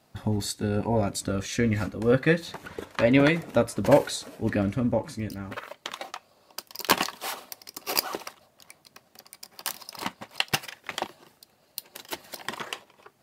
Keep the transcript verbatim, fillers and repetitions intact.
holster, all that stuff, showing you how to work it. But anyway, that's the box. We'll go into unboxing it now.